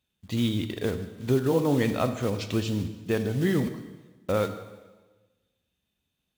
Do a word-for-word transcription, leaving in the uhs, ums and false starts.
die äh, Belohnung in Anführungsstrichen der Bemühung äh,